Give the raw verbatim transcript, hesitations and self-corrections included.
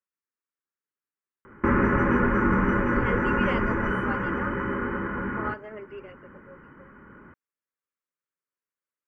Healthy भी रहता है पानी ना, बहुत हेल्दी रहता है।